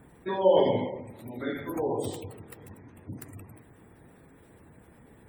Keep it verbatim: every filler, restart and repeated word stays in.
Momento dos.